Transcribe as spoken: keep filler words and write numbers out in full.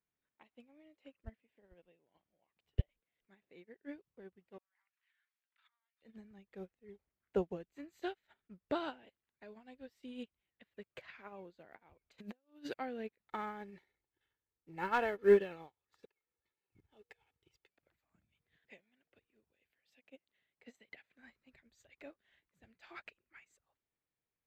I think I'm going to take Murphy for a really long walk today. My favorite route where we go around the pond and then like go through the woods and stuff, but I want to go see if the cows are out. And those are like on not a route at all. So, oh god, these people are following me. Okay, I'm going to put you away for a second because they definitely think I'm psycho because I'm talking to myself.